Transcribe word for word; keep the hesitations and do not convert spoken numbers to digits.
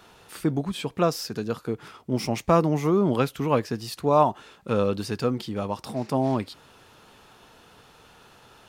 fait beaucoup sur place, c'est-à-dire qu'on ne change pas d'enjeu, on reste toujours avec cette histoire euh, de cet homme qui va avoir trente ans et qui